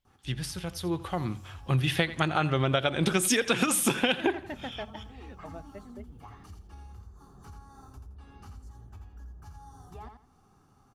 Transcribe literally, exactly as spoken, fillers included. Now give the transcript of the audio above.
Wie bist du dazu gekommen? Und wie fängt man an, wenn man daran interessiert ist? Auf was feststechen?